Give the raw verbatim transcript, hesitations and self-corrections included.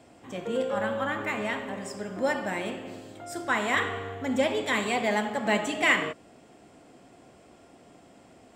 Jadi orang-orang kaya harus berbuat baik supaya menjadi kaya dalam kebajikan.